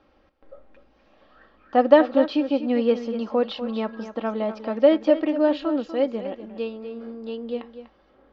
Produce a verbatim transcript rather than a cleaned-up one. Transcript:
Тогда включи фигню, если не хочешь меня поздравлять, когда я тебя приглашу на свои деньги.